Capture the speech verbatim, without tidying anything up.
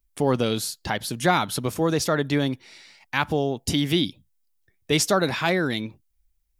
for those types of jobs. So before they started doing Apple T V, they started hiring